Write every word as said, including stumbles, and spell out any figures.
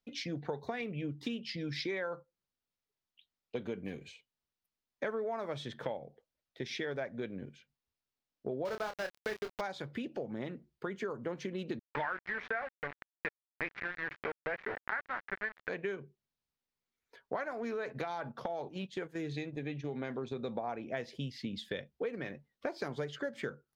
you proclaim, you teach, you share the good news. Every one of us is called to share that good news. Well, what about that special class of people, man? Preacher, don't you need to guard yourself? Don't you make sure you're so special? I'm not convinced I do. Why don't we let God call each of his individual members of the body as he sees fit? Wait a minute. That sounds like Scripture.